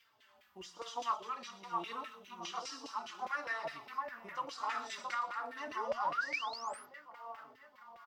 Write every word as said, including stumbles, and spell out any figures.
Os transformadores diminuíram, os chassis do rádio ficou mais leve. Então os rádios ficaram menores.